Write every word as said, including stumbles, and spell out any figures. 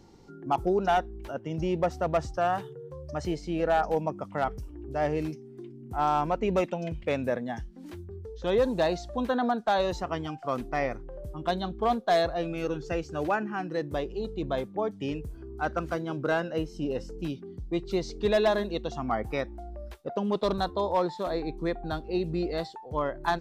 makunat at hindi basta-basta masisira o magka-crack dahil uh, matibay itong fender niya. So yun guys, punta naman tayo sa kanyang front tire. Ang kanyang front tire ay mayroon size na one hundred by eighty by fourteen at ang kanyang brand ay C S T, which is kilala rin ito sa market. Itong motor na to also ay equipped ng A B S or